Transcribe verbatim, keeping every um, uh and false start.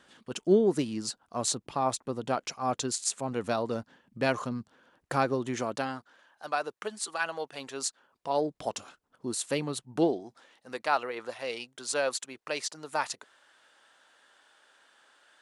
but all these are surpassed by the Dutch artists van der Velde, Berchem, Karel Dujardin, and by the prince of animal painters, Paul Potter, whose famous bull in the Gallery of The Hague deserves to be placed in the Vatican.